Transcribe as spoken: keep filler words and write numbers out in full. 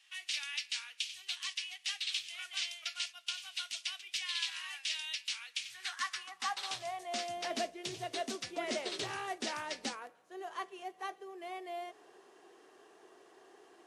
Que tú quieres, ya, ya, ya, solo aquí está tu nene.